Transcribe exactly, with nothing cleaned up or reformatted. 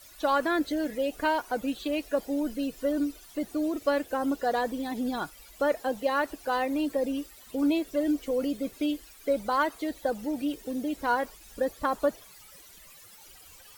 चौदां च रेखा अभिषेक कपूर दी फिल्म फितूर पर कम्म करा दियां हियां, पर अज्ञात कारणें करी उ'नें फिल्म छोड़ी दित्ती ते बाद च तब्बू गी उं'दी थाह्‌र प्रस्थापत